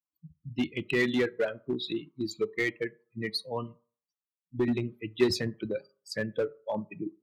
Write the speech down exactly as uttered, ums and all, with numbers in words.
The Atelier Brancusi is located in its own building adjacent to the Centre Pompidou.